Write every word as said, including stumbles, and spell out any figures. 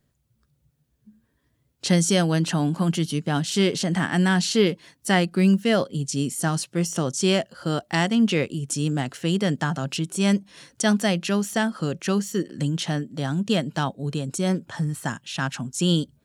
橙县蚊虫控制局表示，圣塔安娜市在 Greenville 以及 South Bristol 街和 Edinger 以及 McFadden 大道之间将在周三和周四凌晨两点到五点间喷洒杀虫剂。